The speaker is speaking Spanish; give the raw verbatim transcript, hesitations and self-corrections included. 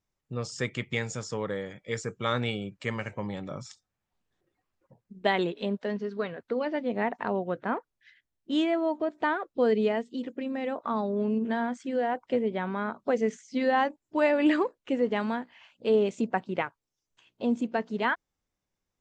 No sé qué piensas sobre ese plan y qué me recomiendas. Dale, entonces, bueno, tú vas a llegar a Bogotá y de Bogotá podrías ir primero a una ciudad que se llama, pues es ciudad pueblo que se llama eh, Zipaquirá. En Zipaquirá